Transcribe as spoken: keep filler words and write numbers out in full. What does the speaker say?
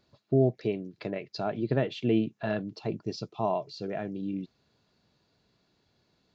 four pin connector, you can actually um, take this apart, so it only uses